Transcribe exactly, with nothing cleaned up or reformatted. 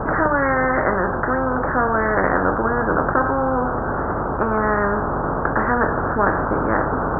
color, and this green color, and the blues and the purples, and I haven't swatched it yet.